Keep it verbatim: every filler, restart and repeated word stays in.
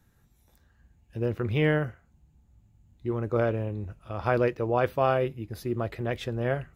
And then from here, you want to go ahead and uh, highlight the Wi-Fi. You can see my connection there.